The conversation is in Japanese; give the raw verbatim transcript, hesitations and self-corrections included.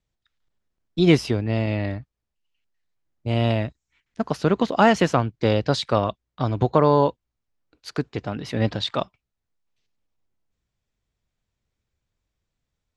いいですよね。ねえ。なんかそれこそ綾瀬さんって確か、あの、ボカロ作ってたんですよね、確か。